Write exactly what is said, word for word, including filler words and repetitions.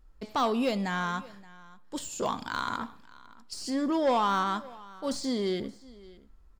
抱怨啊、不爽啊、失落啊，或是